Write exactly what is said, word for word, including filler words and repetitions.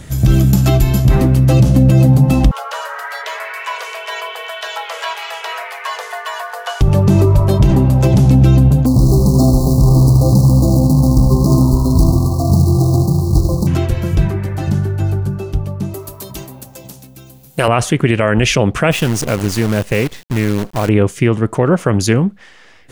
Now, last week we did our initial impressions of the Zoom F eight, new audio field recorder from Zoom.